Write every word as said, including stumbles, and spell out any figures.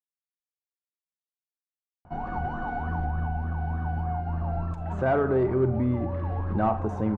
Saturday, it would be not the same